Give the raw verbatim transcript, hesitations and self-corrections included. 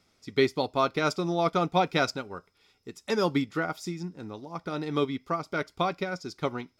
It's the baseball podcast on the Locked On Podcast Network. It's M L B draft season, and the Locked On M L B Prospects podcast is covering